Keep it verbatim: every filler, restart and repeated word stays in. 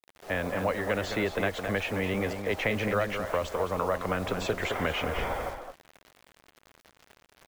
And, and what you're going to see at the next commission meeting is a change in direction for us that we're going to recommend to the Citrus Commission.